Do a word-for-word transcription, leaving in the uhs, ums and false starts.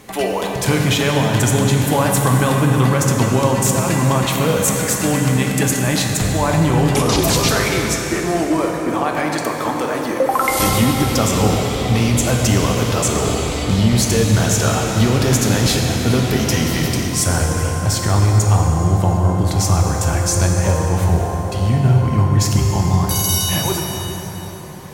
Board. Turkish Airlines is launching flights from Melbourne to the rest of the world starting on March first. Explore unique destinations, widen your world. Trainees, get more work with high pages dot com dot a u. The youth that does it all needs a dealer that does it all. Newstead Mazda, your destination for the B T fifty. Sadly, Australians are more vulnerable to cyber attacks than ever before. Do you know what you're risking online? How is it?